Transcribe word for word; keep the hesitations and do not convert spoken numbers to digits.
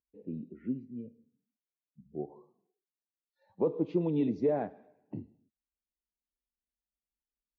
этой жизни Бог. Вот почему нельзя